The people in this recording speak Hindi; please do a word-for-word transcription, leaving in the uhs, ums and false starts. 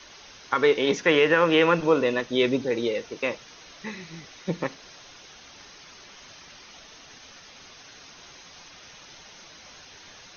अबे इसका ये जवाब ये मत बोल देना कि ये भी घड़ी है, ठीक है।